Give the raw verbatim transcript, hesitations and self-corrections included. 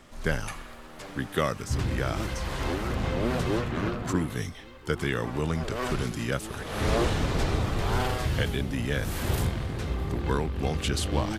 down, regardless of the odds. Proving that they are willing to put in the effort. And in the end, the world won't just watch.